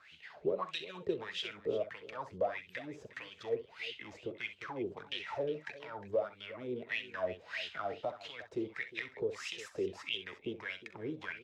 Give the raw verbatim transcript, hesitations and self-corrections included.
What intervention purpose by this project is to improve the health of the marine and aquatic ecosystems in the Ugrad region.